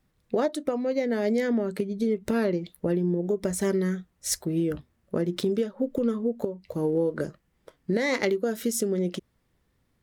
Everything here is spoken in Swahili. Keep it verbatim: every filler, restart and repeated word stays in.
Watu pamoja na wanyama wa kijijini pale walimwogopa sana siku hiyo. Walikimbia huku na huko kwa uoga. Naye alikuwa fisi mwenye